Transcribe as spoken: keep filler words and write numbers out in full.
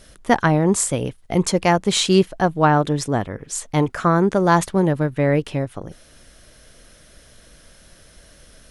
the iron safe and took out the sheaf of Wilder's letters and conned the last one over very carefully.